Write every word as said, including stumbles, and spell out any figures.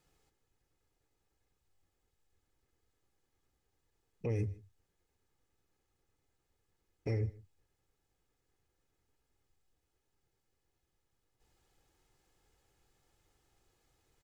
مم. مم.